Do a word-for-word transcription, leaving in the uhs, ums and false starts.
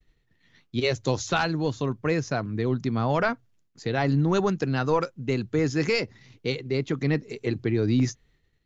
Y esto, salvo sorpresa de última hora, será el nuevo entrenador del P S G. Eh, de hecho, Kenneth, el periodista